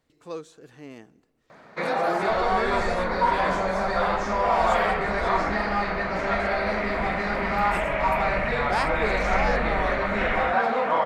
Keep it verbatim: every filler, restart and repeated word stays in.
close at hand. Back with